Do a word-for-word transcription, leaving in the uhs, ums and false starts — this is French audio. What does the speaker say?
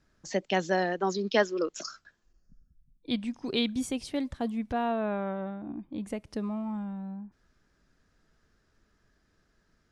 cette case, euh, dans une case ou l'autre. Et du coup, et bisexuel traduit pas euh, exactement... Euh...